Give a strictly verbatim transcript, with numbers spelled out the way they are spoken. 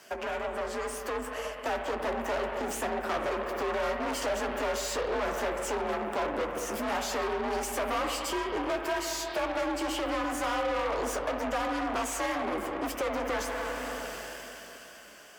rowerzystów, takie pętelki wsankowej, które myślę, że też uatrakcyjnią pobyt w naszej miejscowości, bo też to będzie się wiązało z oddaniem basenów i wtedy też